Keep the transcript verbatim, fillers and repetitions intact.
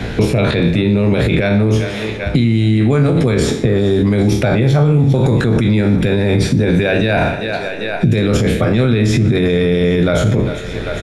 argentinos, mexicanos, y bueno, pues eh, me gustaría saber un poco qué opinión tenéis desde allá de los españoles y de las